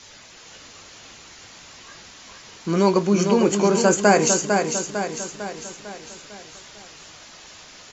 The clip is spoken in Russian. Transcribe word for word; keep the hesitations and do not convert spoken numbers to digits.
много будешь думать скоро состаришься